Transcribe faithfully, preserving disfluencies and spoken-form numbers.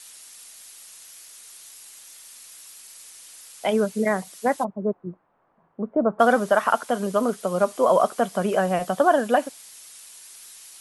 أيوه سمعت، سمعت عن الحاجات دي. بُصّي باستغرب بصراحة أكتر نظام استغربته أو أكتر طريقة هي تعتبر الlife